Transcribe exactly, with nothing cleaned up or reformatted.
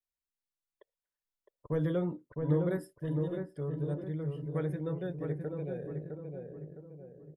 ¿Cuál de los nombres del director de la trilogía? ¿Cuál es el nombre del director de la...